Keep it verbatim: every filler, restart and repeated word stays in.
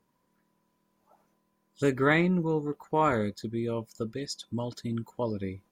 The grain will require to be of the best malting quality.